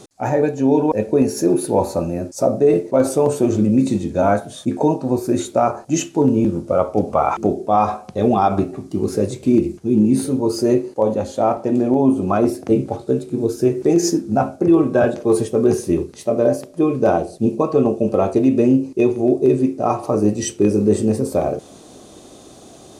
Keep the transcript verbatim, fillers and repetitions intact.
A regra de ouro é conhecer o seu orçamento, saber quais são os seus limites de gastos e quanto você está disponível para poupar. Poupar é um hábito que você adquire. No início você pode achar temeroso, mas é importante que você pense na prioridade que você estabeleceu. Estabelece prioridades. Enquanto eu não comprar aquele bem, eu vou evitar fazer despesas desnecessárias.